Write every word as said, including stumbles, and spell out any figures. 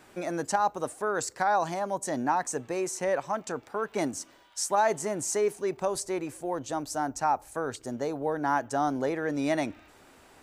In the top of the first, Kyle Hamilton knocks a base hit. Hunter Perkins slides in safely. Post eighty-four jumps on top first, and they were not done later in the inning.